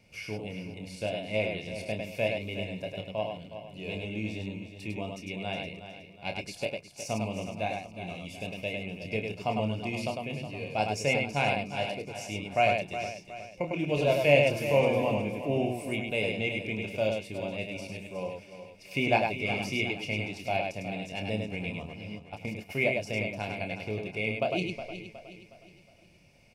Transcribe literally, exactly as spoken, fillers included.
short in, in certain areas and spend thirty million in that department, yeah. when you're losing two one to United, I'd expect someone of that, you know, you spend thirty million to be able to come on and do something. Yeah. But at the same time, I expect to see him prior to this. Probably wasn't fair to throw him on with all three players. Maybe bring the first two on Eddie Smith role, feel out the game, see if it changes five, ten minutes, and then bring him on. I think the three at the same time kind of killed the game. But he,